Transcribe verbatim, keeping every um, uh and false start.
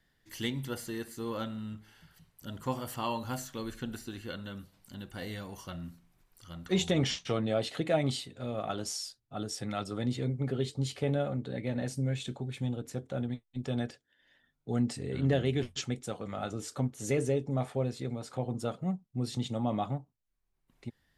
Klingt, was du jetzt so an, an Kocherfahrung hast, glaube ich, könntest du dich an eine, an eine Paella auch ran, Ich rantrauen. denke schon, ja. Ich kriege eigentlich äh, alles, alles hin. Also wenn ich irgendein Gericht nicht kenne und äh, gerne essen möchte, gucke ich mir ein Rezept an im Internet. Und äh, in der Mhm. Regel schmeckt es auch immer. Also es kommt sehr selten mal vor, dass ich irgendwas koche und sage, hm, muss ich nicht nochmal machen.